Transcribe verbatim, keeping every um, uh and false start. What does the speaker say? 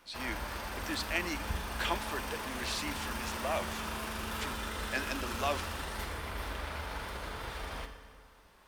It's you. If there's any comfort that you receive from his love, from, and, and the love